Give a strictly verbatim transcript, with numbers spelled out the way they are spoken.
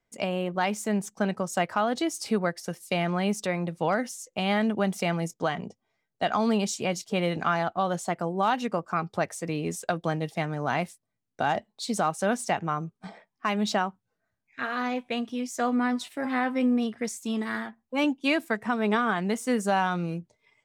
a licensed clinical psychologist who works with families during divorce and when families blend. Not only is she educated in all the psychological complexities of blended family life, but she's also a stepmom. Hi, Michelle. Hi, thank you so much for having me, Christina. Thank you for coming on. This is um,